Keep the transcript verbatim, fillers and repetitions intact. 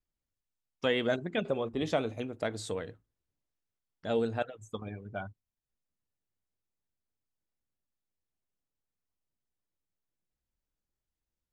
طيب على فكره انت ما قلتليش عن الحلم بتاعك الصغير او الهدف الصغير بتاعك.